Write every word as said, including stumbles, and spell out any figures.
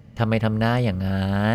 ทำไมทำหน้าอย่างนั้น